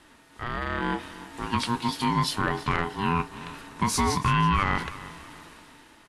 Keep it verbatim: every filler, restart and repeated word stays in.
Uh, I guess we'll just do this right there. Here. This is a, uh,